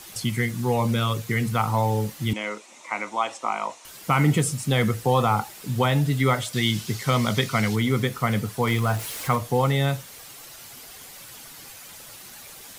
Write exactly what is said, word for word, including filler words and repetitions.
So you drink raw milk, you're into that whole, you know, kind of lifestyle. But I'm interested to know before that, when did you actually become a Bitcoiner? Were you a Bitcoiner before you left California?